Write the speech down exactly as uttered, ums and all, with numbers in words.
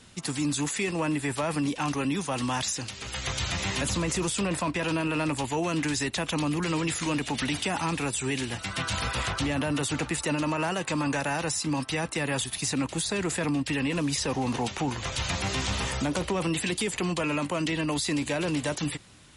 Itovianjo feno ho an'ny vehivavy ny andro anio valomarsina. Tsy maintsy rosoana ny fampiarana ny lalàna vaovao an'ireo izay tratra manolana ho ny filohan'ny Repoblika Andry Rajoelina. Miandrandra zotra mpifidianana malalaka mangarahara sy mampiaty ary azo itokisana kosa ireo fiarahamonim-pirenena misy roa amby roapolo. Nankatoavin'ny filakevitra momba lalam-pandrenana ao Senegal ny daty ny